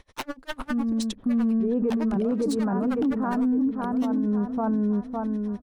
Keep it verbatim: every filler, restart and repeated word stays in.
Wege, die man, Wege, die man nutzen kann, kann von, von, von